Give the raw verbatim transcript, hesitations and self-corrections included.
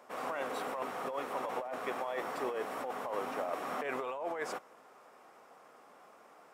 difference from going from a black and white to a full color job? It will always